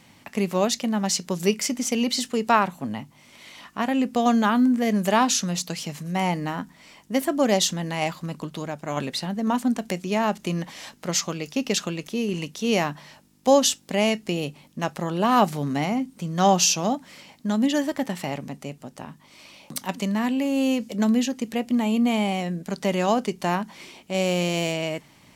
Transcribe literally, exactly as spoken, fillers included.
ακριβώς και να μας υποδείξει τις ελλείψεις που υπάρχουν. Άρα λοιπόν, αν δεν δράσουμε στοχευμένα, δεν θα μπορέσουμε να έχουμε κουλτούρα πρόληψης. Αν δεν μάθουν τα παιδιά από την προσχολική και σχολική ηλικία πώς πρέπει να προλάβουμε την νόσο, νομίζω δεν θα καταφέρουμε τίποτα. Απ' την άλλη, νομίζω ότι πρέπει να είναι προτεραιότητα ε,